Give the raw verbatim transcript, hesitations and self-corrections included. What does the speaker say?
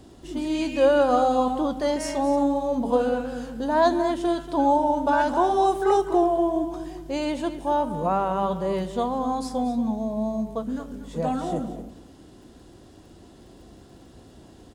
Si dehors tout est sombre, la neige tombe à gros flocons, et je crois voir des gens sans nombre. Dans l'ombre.